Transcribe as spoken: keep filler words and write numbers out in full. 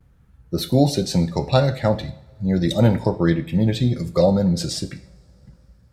The school sits in Copiah County, near the unincorporated community of Gallman, Mississippi.